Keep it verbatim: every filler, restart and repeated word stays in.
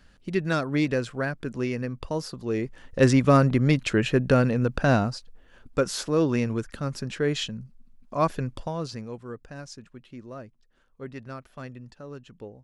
He did not read as rapidly and impulsively as Ivan Dmitrich had done in the past, but slowly and with concentration, often pausing over a passage which he liked or did not find intelligible,